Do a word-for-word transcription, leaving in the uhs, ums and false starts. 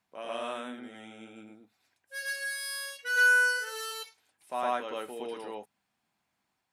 by me. Five blow, four draw.